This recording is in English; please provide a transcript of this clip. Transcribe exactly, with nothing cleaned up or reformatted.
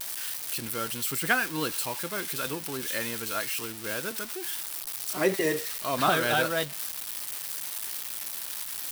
Convergence, which we can't really talk about because I don't believe any of us actually read it, did we? I did. Oh, Matt read I, I it. read.